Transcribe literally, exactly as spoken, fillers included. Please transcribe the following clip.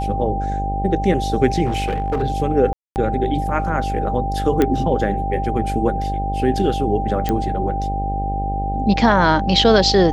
时候，那个电池会进水，或者是说那个呃那个一发大水，然后车会泡在里面，就会出问题。所以这个是我比较纠结的问题。你看啊，你说的是